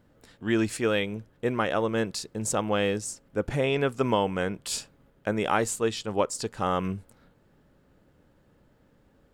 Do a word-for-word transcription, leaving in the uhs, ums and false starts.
really feeling in my element in some ways. The pain of the moment and the isolation of what's to come